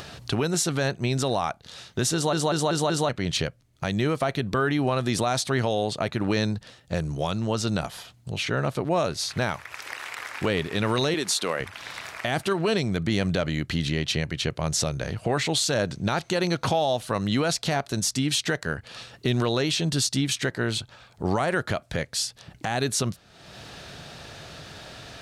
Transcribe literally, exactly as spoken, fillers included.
To win this event means a lot. This is like is like is like is like championship. I knew if I could birdie one of these last three holes, I could win, and one was enough. Well, sure enough, it was. Now, Wade, in a related story, after winning the B M W P G A Championship on Sunday, Horschel said not getting a call from U S captain Steve Stricker in relation to Steve Stricker's Ryder Cup picks added some